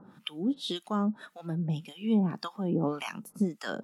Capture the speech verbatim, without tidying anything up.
读时光，我们每个月啊都会有两次的